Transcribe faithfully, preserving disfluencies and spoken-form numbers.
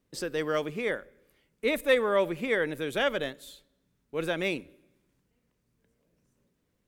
that they were over here. If they were over here, and if there's evidence, what does that mean?